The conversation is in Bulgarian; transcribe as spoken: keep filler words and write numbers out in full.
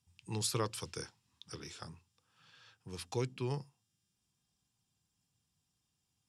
Нусрат Фате Али Хан, в който